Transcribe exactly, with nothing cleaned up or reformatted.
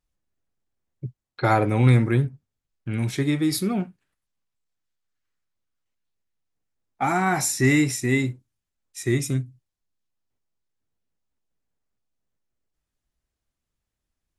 Cara, não lembro, hein? Não cheguei a ver isso, não. Ah, sei, sei. Sei, sim.